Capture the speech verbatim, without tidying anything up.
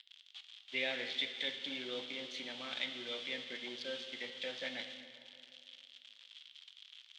They are restricted to European cinema and European producers, directors, and actors.